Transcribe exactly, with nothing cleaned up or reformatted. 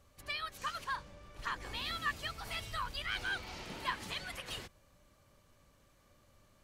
普天をつかむか。革命を巻き起こせドギラゴン。逆転無敵。